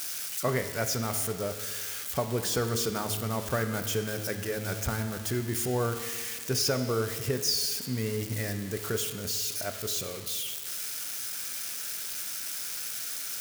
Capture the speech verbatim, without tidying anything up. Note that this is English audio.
Okay, that's enough for the public service announcement. I'll probably mention it again a time or two before December hits me and the Christmas episodes.